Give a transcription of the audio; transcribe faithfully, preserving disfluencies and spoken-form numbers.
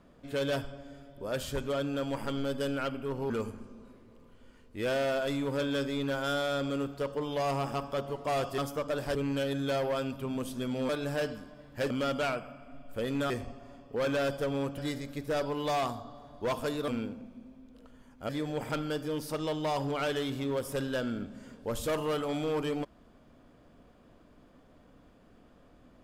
له وأشهد أن محمدًا عبده له. يا أيها الذين آمنوا اتقوا الله حق تقاته أصدق الحديث إلا وأنتم مسلمون والهدي هدي ما بعد فإن ولا تموت حديث كتاب الله وخير هدي محمد صلى الله عليه وسلم وشر الأمور